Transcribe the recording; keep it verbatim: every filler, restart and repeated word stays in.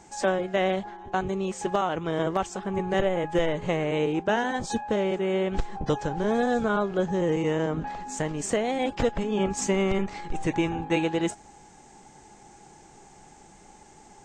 Söyle, benden iyisi var mı? Varsa hani nerede? Hey, ben süperim, Dota'nın Allah'ıyım. Sen ise köpeğimsin, İstediğinde geliriz.